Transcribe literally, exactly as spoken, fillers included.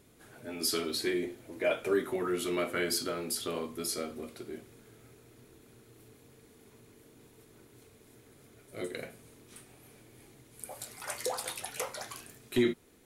And so see, I've got three quarters of my face done, still have this side left to do. Okay. Keep